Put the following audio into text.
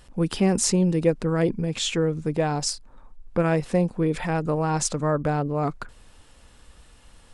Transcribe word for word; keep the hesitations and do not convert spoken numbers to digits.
We can't seem to get the right mixture of the gas, but I think we've had the last of our bad luck.